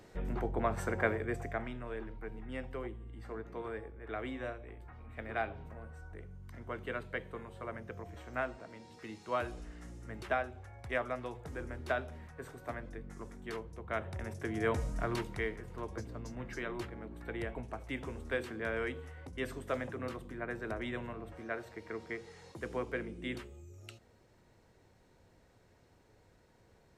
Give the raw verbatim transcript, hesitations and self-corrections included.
un poco más acerca de, de este camino del emprendimiento y, y sobre todo de, de la vida de, en general, ¿no? Este, en cualquier aspecto, no solamente profesional, también espiritual, mental. Y hablando del mental, es justamente lo que quiero tocar en este video, algo que he estado pensando mucho y algo que me gustaría compartir con ustedes el día de hoy, y es justamente uno de los pilares de la vida, uno de los pilares que creo que te puede permitir